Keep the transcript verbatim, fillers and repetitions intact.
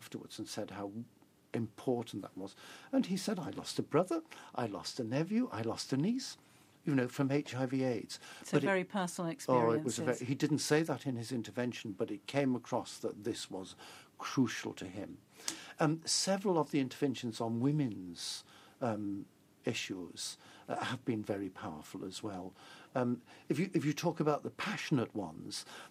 afterwards and said how important that was. And he said, I lost a brother, I lost a nephew, I lost a niece, you know, from H I V AIDS. It's but a very it, personal experience. Oh, it was a very, he didn't say that in his intervention, but it came across that this was crucial to him. Um, several of the interventions on women's um, issues uh, have been very powerful as well. Um, if you if you talk about the passionate ones,